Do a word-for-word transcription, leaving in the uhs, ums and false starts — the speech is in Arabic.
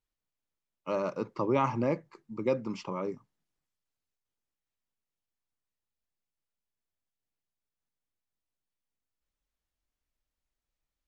آه، الطبيعة هناك بجد مش طبيعية.